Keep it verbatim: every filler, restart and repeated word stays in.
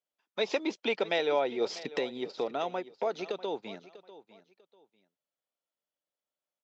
Mas você me explica melhor aí se tem isso ou não, mas pode ir que eu estou ouvindo.